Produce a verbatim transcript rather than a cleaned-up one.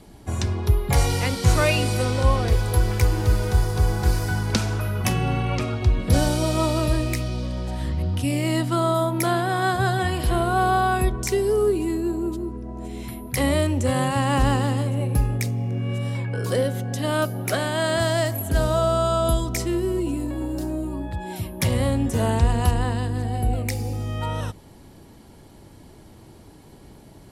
and praise the Lord. Lord, I give all my heart to you, and I lift up my soul to you, and I